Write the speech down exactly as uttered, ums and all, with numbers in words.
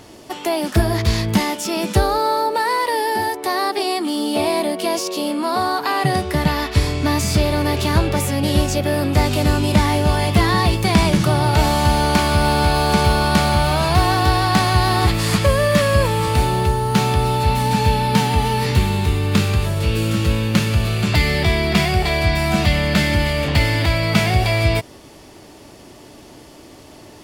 ってゆく立ち止まるたび見える景色もあるから、真っ白なキャンパスに自分だけの未来を描いてゆこう。